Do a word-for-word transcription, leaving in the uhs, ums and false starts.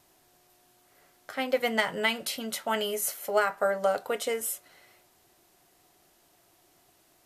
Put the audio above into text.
kind of in that nineteen twenties flapper look, which is